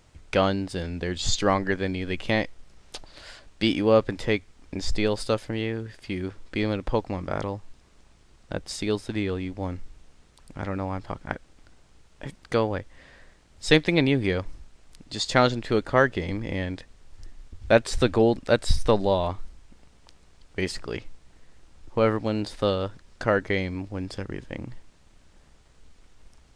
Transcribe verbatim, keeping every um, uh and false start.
guns and they're stronger than you. They can't beat you up and take and steal stuff from you if you beat them in a Pokemon battle. That seals the deal. You won. I don't know why I'm talking. I, I, go away. Same thing in Yu-Gi-Oh! Just challenge them to a card game, and that's the gold. That's the law, basically. Whoever wins the card game wins everything.